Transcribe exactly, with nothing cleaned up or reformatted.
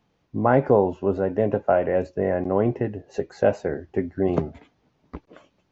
Michaels was identified as the anointed successor to Greene.